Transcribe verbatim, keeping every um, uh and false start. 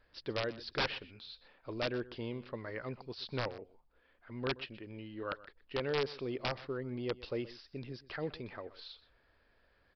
of our discussions, a letter came from my Uncle Snow, a merchant in New York, generously offering me a place in his counting-house.